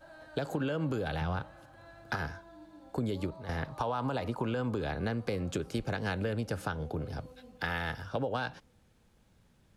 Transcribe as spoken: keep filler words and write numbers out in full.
แล้วคุณเริ่มเบื่อแล้วอะอ่ะคุณอย่าหยุดนะฮะเพราะว่าเมื่อไหร่ที่คุณเริ่มเบื่อนั่นเป็นจุดที่พนักงานเริ่มที่จะฟังคุณครับอ่าเขาบอกว่า